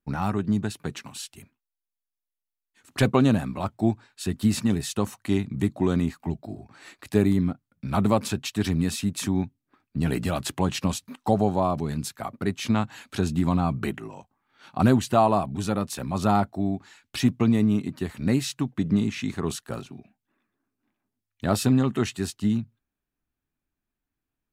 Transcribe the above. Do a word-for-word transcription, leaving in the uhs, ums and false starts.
národní bezpečnosti. V přeplněném vlaku se tísnily stovky vykulených kluků, kterým na dvacet čtyři měsíců měli dělat společnost kovová vojenská pryčna přezdívaná Bydlo a neustálá buzerace mazáků při plnění i těch nejstupidnějších rozkazů. Já jsem měl to štěstí,